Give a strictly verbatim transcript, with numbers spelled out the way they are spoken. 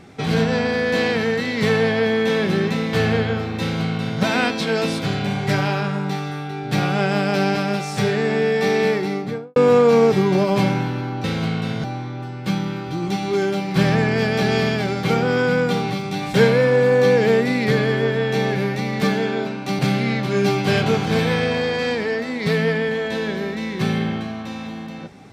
Hey, yeah, yeah. I trust in God, my Savior, the one who will never fail. He will never fail.